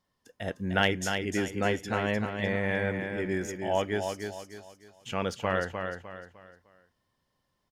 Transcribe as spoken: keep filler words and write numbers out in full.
at night. night it is nighttime, night and, and it is, it is August. August. Sean Esquire.